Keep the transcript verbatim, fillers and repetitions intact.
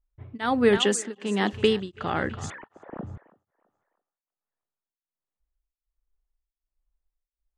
Now we're just looking at baby cards.